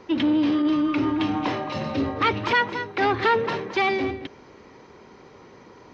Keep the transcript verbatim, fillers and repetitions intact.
अच्छा तो हम चल